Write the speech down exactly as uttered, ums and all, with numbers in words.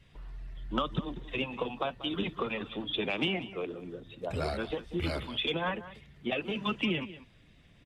no todo sería incompatible con el funcionamiento de la universidad. Claro, la universidad tiene claro. que funcionar y al mismo tiempo